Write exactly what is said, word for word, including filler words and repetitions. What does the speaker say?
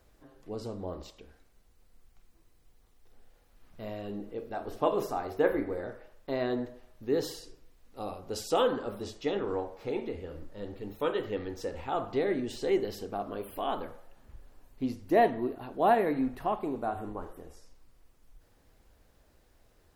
was a monster. And it, that was publicized everywhere. And this, uh, the son of this general came to him and confronted him and said, "How dare you say this about my father? He's dead. Why are you talking about him like this?"